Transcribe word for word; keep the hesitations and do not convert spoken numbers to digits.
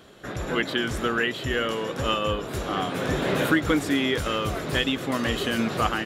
which is the ratio of um, frequency of eddy formation behind